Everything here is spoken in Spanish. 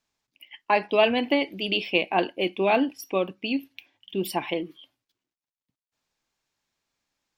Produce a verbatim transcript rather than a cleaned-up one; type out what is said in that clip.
Actualmente dirige al Étoile Sportive du Sahel.